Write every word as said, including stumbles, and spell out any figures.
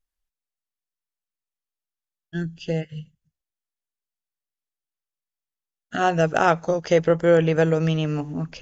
Ok. Ah, dav- ah, co- ok, proprio a livello minimo. Ok.